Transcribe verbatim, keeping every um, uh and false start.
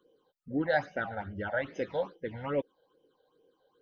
Gure aztarnak jarraitzeko teknologia berriak.